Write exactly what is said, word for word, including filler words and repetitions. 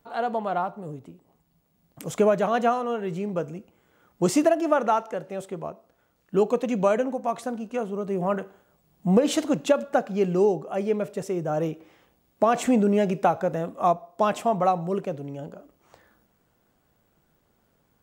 अरब अमारात में हुई थी। उसके बाद जहाँ जहाँ उन्होंने रजीम बदली वो इसी तरह की वारदात करते हैं। उसके बाद लोग कहते हैं जी बाइडन को पाकिस्तान की क्या ज़रूरत है, वहाँ मईशत को जब तक ये लोग आई एम एफ जैसे इदारे पाँचवीं दुनिया की ताकत हैं, आप पाँचवां बड़ा मुल्क है दुनिया का,